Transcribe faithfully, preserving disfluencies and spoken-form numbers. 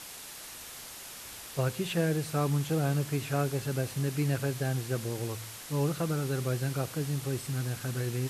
Bakı şəhəri Sabunçu rayonu Pirşağı qəsəbəsində bir nəfər dənizdə boğulub. Doğru xəbər Azərbaycan Qafqaz İnfo istinadən xəbər verir.